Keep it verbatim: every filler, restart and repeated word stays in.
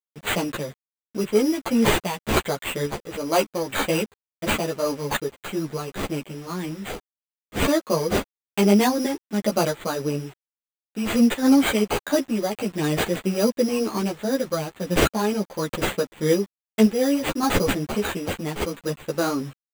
Center. Within the two stacked structures is a light bulb shape, a set of ovals with tube-like snaking lines, circles, and an element like a butterfly wing. These internal shapes could be recognized as the opening on a vertebra for the spinal cord to slip through and various muscles and tissues nestled with the bone.